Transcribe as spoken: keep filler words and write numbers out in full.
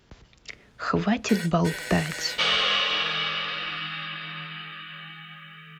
хватит болтать